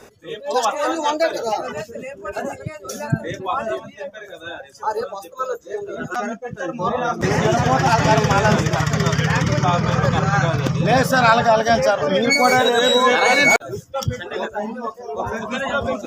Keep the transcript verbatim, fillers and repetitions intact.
లేదు సార్ అలాగే అలాగే సార్ మీరు కూడా